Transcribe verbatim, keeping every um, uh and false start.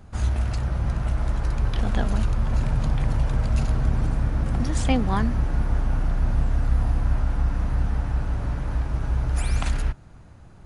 Feel that way. Just say one.